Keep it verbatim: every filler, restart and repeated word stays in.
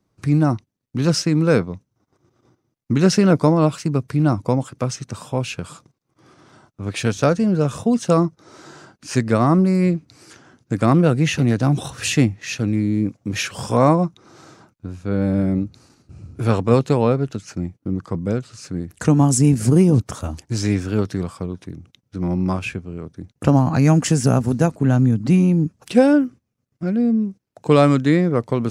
פינה, בלי לשים לב. בלי לשים לב, כל מה הלכתי בפינה, כל מה חיפשתי את החושך. אבל כשיצאתי עם זה החוצה, זה גרם לי, זה גרם לי להרגיש שאני אדם חופשי, שאני משוחרר, ו... והרבה יותר אוהב את עצמי, ומקבל את עצמי. כלומר, זה עברי אותך. זה עברי אותי לחלוטין. זה ממש עברי אותי. כלומר, היום כשזו עבודה, כולם יודעים? כן, כולם יודעים, והכל בסדר.